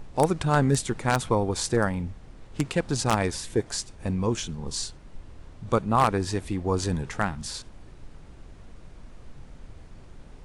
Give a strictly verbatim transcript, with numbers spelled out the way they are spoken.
All the time Mister Caswell was staring, he kept his eyes fixed and motionless, but not as if he was in a trance.